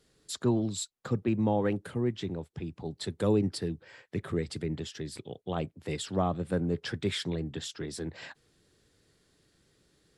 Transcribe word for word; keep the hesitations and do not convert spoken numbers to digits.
schools could be more encouraging of people to go into the creative industries like this rather than the traditional industries. And